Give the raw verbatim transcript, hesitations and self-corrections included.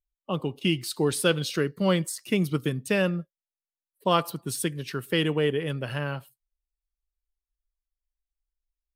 Uncle Keeg scores seven straight points. Kings within ten. Fox with the signature fadeaway to end the half.